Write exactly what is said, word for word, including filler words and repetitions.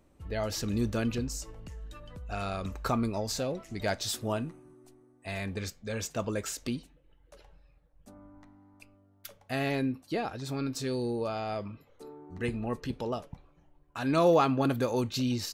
There are some new dungeons um, coming also. We got just one, and there's there's double X P. And yeah, I just wanted to um, bring more people up. I know I'm one of the O Gs